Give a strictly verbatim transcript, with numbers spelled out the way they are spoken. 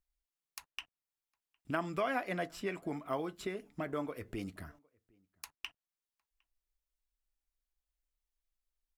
Nam Dhoya en achiel kuom aoche madongo e piny ka.